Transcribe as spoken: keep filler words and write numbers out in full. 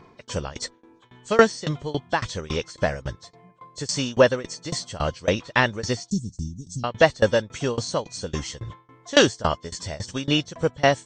electrolyte for a simple battery experiment to see whether its discharge rate and resistivity are better than pure salt solution. To start this test, we need to prepare